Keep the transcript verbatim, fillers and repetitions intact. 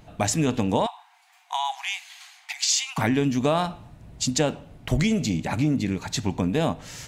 말씀드렸던 거 어, 우리 백신 관련주가 진짜 독인지 약인지를 같이 볼 건데요.